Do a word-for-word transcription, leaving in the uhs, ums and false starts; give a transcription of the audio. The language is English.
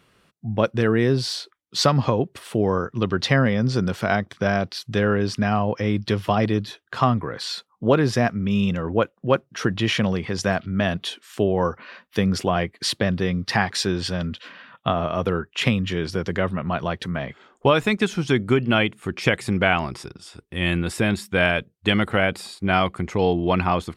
But there is some hope for libertarians in the fact that there is now a divided Congress. What does that mean, or what, what traditionally has that meant for things like spending, taxes, and uh, other changes that the government might like to make? Well, I think this was a good night for checks and balances in the sense that Democrats now control one house of